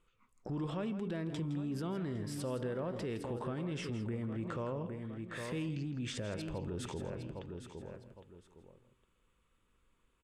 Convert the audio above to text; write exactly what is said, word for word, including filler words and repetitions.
گروه‌هایی بودن که میزان صادرات کوکائینشون به امریکا خیلی بیشتر از پابلو اسکوبار.